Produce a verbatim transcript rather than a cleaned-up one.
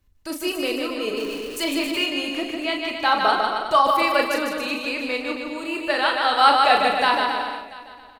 ਤੁਸੀਂ ਮੈਨੂੰ ਮੇਰੇ ਚਹੇਤੇ ਲੇਖਕ ਦੀਆਂ ਕਿਤਾਬਾਂ ਤੋਹਫ਼ੇ ਵਜੋਂ ਦੇ ਕੇ ਮੈਨੂੰ ਪੂਰੀ ਤਰ੍ਹਾਂ ਅਵਾਕ ਕਰ ਦਿੱਤਾ ਹੈ।